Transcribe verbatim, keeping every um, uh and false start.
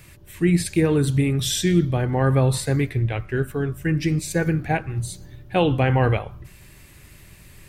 Freescale is being sued by Marvell Semiconductor for infringing seven patents held by Marvell.